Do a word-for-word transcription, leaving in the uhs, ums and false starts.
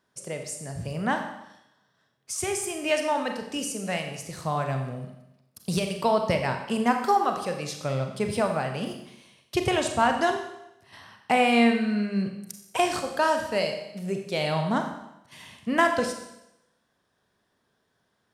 επιστρέψει στην Αθήνα. Σε συνδυασμό με το τι συμβαίνει στη χώρα μου, γενικότερα είναι ακόμα πιο δύσκολο και πιο βαρύ. Και τέλος πάντων, ε, έχω κάθε δικαίωμα να το